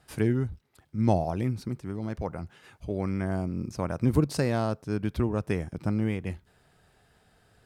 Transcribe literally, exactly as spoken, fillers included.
fru Malin, som inte vill vara med i podden, hon eh, sa det att nu får du inte säga att du tror att det är, utan nu är det